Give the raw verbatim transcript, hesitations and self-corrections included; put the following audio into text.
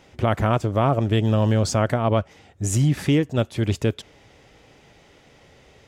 Plakate waren wegen Naomi Osaka, aber sie fehlt natürlich der